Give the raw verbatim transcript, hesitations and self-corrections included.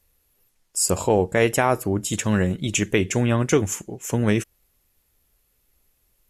此后该家族继承人一直被中央政府封为